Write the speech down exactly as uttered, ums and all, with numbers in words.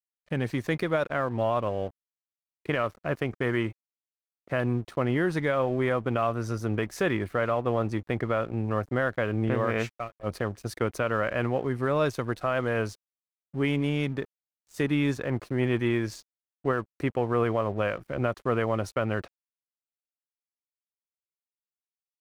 And if you think about our model, you know, I think maybe ten, twenty years ago, we opened offices in big cities, right? All the ones you think about in North America, in New mm-hmm. York, Chicago, San Francisco, et cetera. And what we've realized over time is we need cities and communities where people really want to live, and that's where they want to spend their time.